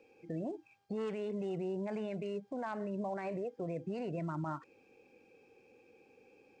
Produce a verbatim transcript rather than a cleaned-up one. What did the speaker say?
ဆိုရင်ရေပြီးလေပြီးငလျင်ပြီးဆူနာမီမုန်တိုင်းပြီးဆိုတဲ့ဘေးတွေထဲမှာမှ